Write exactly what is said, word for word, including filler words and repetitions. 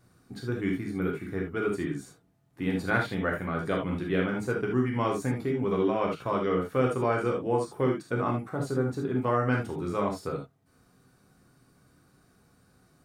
to the Houthis' military capabilities. The internationally recognised government of Yemen said the Ruby Mars sinking with a large cargo of fertiliser was, quote, an unprecedented environmental disaster.